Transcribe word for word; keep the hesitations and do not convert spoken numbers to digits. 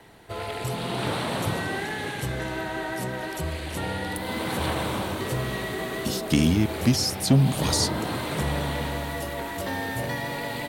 Ich gehe bis zum Wasser.